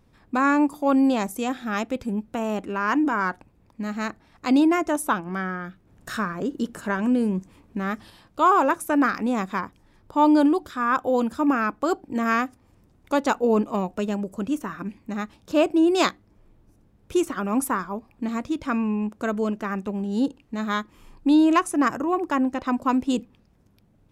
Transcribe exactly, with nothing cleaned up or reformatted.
บางคนเนี่ยเสียหายไปถึงแปดล้านบาทนะคะอันนี้น่าจะสั่งมาขายอีกครั้งหนึ่งนะก็ลักษณะเนี่ยค่ะพอเงินลูกค้าโอนเข้ามาปุ๊บนะคะก็จะโอนออกไปยังบุคคลที่สามนะคะเคสนี้เนี่ยพี่สาวน้องสาวนะคะที่ทำกระบวนการตรงนี้นะคะมีลักษณะร่วมกันกระทำความผิด